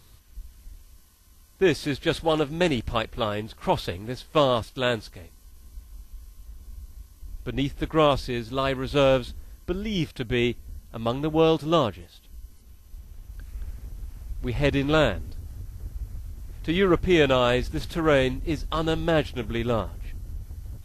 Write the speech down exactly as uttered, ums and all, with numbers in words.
This is just one of many pipelines crossing this vast landscape. Beneath the grasses lie reserves believed to be among the world's largest. We head inland. To European eyes, this terrain is unimaginably large.